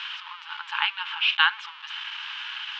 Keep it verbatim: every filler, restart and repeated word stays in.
unser, unser eigener Verstand so ein bisschen